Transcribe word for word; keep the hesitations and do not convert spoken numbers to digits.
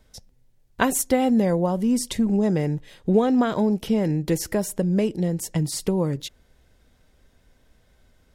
I stand there while these two women, one my own kin, discuss the maintenance and storage